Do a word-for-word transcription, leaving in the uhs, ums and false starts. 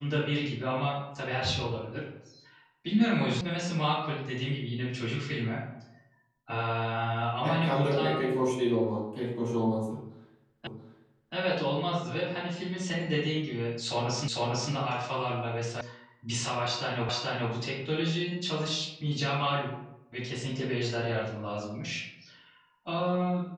da biri gibi ama tabii her şey olabilir. Bilmiyorum o yüzden demesi makul. Dediğim gibi yine bir çocuk filmi. Eee, ama Yani hani kandırmaya buradan pek hoş değil olma, pek hoş olmazdı. evet olmazdı ve hani filmin senin dediğin gibi sonrasında alfalarla vesaire bir savaşta hani başta hani bu teknoloji çalışmayacağı malum ve kesinlikle bir ejder yardımı lazımmış. Aaa